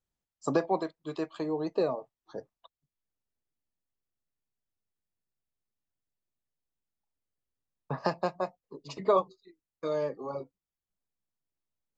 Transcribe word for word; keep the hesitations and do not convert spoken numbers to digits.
Ça dépend de, de tes priorités, hein, après. J'ai compris. Ouais, ouais.